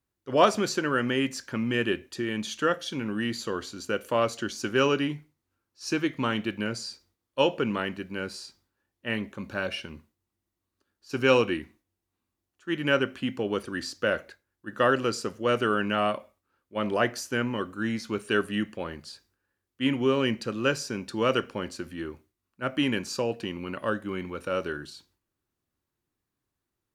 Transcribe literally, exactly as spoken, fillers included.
The Wasma Center remains committed to instruction and resources that foster civility, civic-mindedness, open-mindedness, and compassion. Civility, treating other people with respect, regardless of whether or not one likes them or agrees with their viewpoints. Being willing to listen to other points of view, not being insulting when arguing with others.